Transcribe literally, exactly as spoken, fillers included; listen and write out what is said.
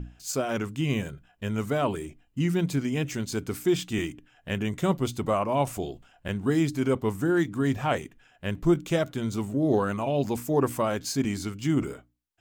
side of Gihon, in the valley, even to the entrance at the fish gate, and encompassed about Ophel, and raised it up a very great height, and put captains of war in all the fortified cities of Judah.